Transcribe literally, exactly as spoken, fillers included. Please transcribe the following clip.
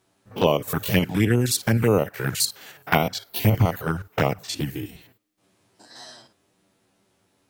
Blog for camp leaders and directors at camp hacker dot t v.